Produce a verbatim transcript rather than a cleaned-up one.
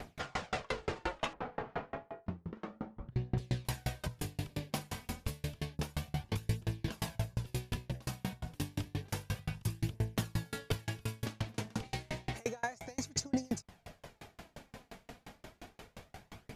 Hey guys, thanks for tuning in.